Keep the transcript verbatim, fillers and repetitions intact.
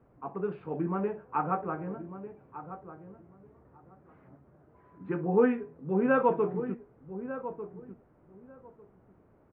আপনাদের স্বাভিমানে আঘাত লাগে না? মানে আঘাত লাগে না যে বহিরাগত বহিরাগত